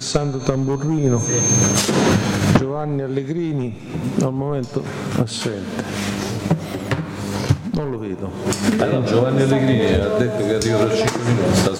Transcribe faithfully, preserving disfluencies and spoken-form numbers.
Alessandro Tamburrino, sì. Giovanni Allegrini, al momento assente, non lo vedo. Allora, Giovanni Allegrini ha detto che arriva tra cinque minuti.